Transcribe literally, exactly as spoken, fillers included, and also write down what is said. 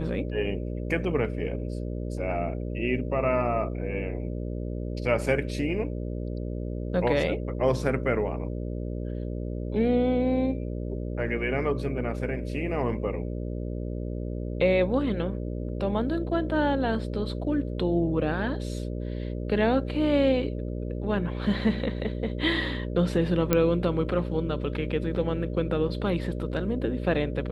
¿Sí? Eh, ¿qué tú prefieres? O sea, ir para, eh, o sea, ser chino Ok. o ser, o ser peruano. Mm, O sea, que te dieran la opción de nacer en China o en Perú. eh, bueno, tomando en cuenta las dos culturas, creo que, bueno, no sé, es una pregunta muy profunda porque que estoy tomando en cuenta dos países totalmente diferentes.